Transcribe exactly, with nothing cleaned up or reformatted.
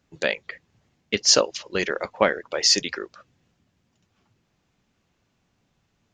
Bank, itself later acquired by Citigroup.